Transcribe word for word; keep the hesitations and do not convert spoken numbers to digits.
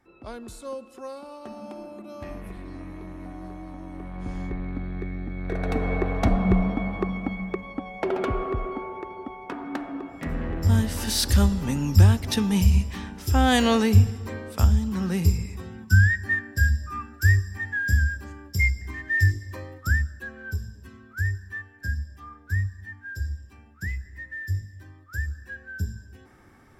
I'm so proud of you. Life is coming back to me, finally, finally.